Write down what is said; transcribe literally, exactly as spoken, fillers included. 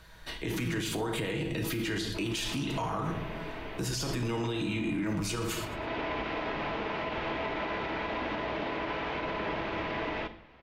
It features four K. It features H D R. This is something normally you, you don't reserve